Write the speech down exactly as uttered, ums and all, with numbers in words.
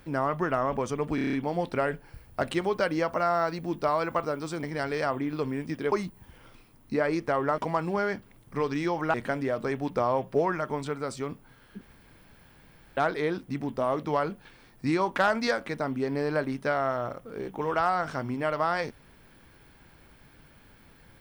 el programa, por eso no pudimos mostrar a quién votaría para diputado del Departamento General de abril dos mil veintitrés. Hoy, y ahí está Blanco más nueve, Rodrigo Blanco, es candidato a diputado por la Concertación, el diputado actual, Diego Candia, que también es de la lista eh, colorada, Jamín Narváez,